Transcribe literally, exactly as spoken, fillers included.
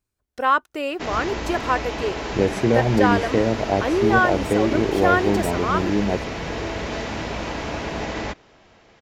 प्राप्ते वाणिज्यभाटके तर्जालम् अन्यानि सौलभ्यानि च समाविष्टम्।